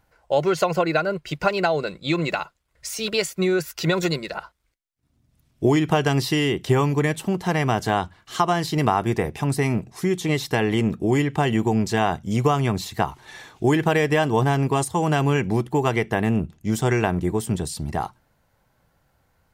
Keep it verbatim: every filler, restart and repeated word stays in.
어불성설이라는 비판이 나오는 이유입니다. 씨비에스 뉴스 김영준입니다. 오일팔 당시 계엄군의 총탄에 맞아 하반신이 마비돼 평생 후유증에 시달린 오일팔 유공자 이광영 씨가 오일팔에 대한 원한과 서운함을 묻고 가겠다는 유서를 남기고 숨졌습니다.